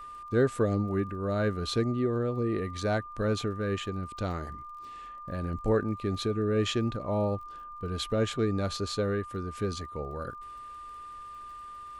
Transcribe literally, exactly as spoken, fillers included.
Therefrom, we derive a singularly exact preservation of time, an important consideration to all, but especially necessary for the physical work.